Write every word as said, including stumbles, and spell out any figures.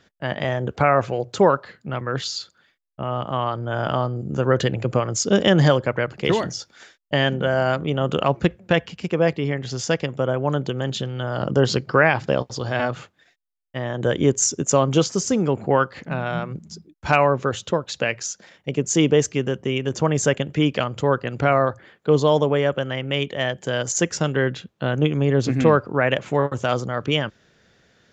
and powerful torque numbers uh, on uh, on the rotating components and helicopter applications. Sure. And uh, you know, I'll pick back, kick it back to here in just a second. But I wanted to mention uh, there's a graph they also have, and uh, it's it's on just the single quark um, power versus torque specs. You can see basically that the the twenty second peak on torque and power goes all the way up, and they mate at uh, six hundred uh, newton meters of mm-hmm. torque right at four thousand R P M.